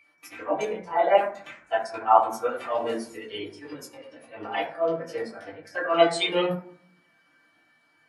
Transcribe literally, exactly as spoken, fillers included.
Robin Thailand. zweitausendzwölf haben wir uns für die Human Spectre Firma Icon bzw. Hexagon entschieden.